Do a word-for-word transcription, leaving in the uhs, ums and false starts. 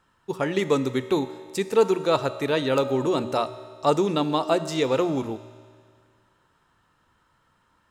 ಹಳ್ಳಿ ಬಂದುಬಿಟ್ಟು ಚಿತ್ರದುರ್ಗ ಹತ್ತಿರ ಯಳಗೋಡು ಅಂತ. ಅದು ನಮ್ಮ ಅಜ್ಜಿಯವರ ಊರು.